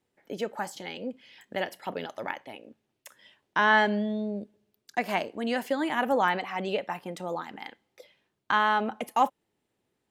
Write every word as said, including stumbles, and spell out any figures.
if you're questioning, then it's probably not the right thing. Um, okay, when you're feeling out of alignment, how do you get back into alignment? Um, it's often